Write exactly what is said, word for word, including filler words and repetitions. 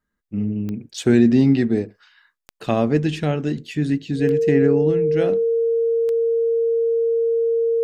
Hmm, söylediğin gibi kahve dışarıda iki yüz iki yüz elli T L olunca